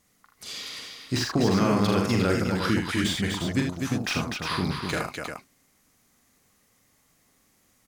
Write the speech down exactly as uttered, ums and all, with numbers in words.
I Skåne har antalet inlagda på sjukhus med covid fortsatt sjunka.